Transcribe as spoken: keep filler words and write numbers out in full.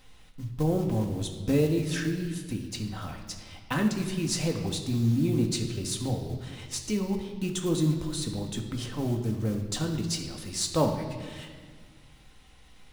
Bon-Bon was barely three feet in height, and if his head was diminutively small, still it was impossible to behold the rotundity of his stomach.